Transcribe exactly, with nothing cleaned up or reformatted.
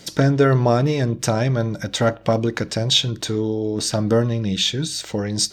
spend their money and time and attract public attention to some burning issues, for instance,